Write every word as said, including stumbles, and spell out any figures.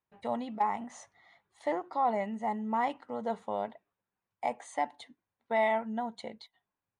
Tony Banks, Phil Collins, and Mike Rutherford, except where noted.